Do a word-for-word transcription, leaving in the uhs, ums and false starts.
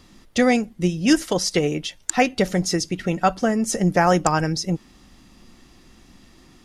During the youthful stage, height differences between uplands and valley bottoms increase.